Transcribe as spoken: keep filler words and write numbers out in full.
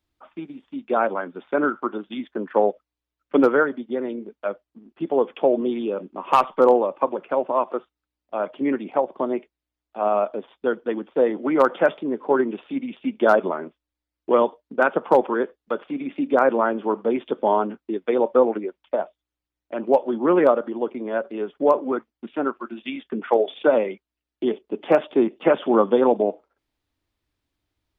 C D C guidelines, the Center for Disease Control. From the very beginning, uh, people have told me uh, a hospital, a public health office, a community health clinic, uh, they would say, we are testing according to C D C guidelines. Well, that's appropriate, but C D C guidelines were based upon the availability of tests. And what we really ought to be looking at is what would the Center for Disease Control say if the test tests were available